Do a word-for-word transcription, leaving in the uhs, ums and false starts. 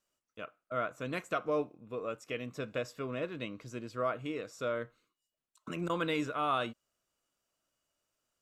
Yep. All right. So next up, well, let's get into Best Film Editing because it is right here. So I think nominees are